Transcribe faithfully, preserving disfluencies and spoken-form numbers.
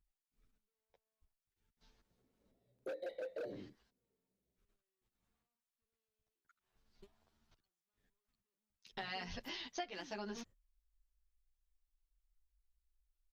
Eh, sai che la seconda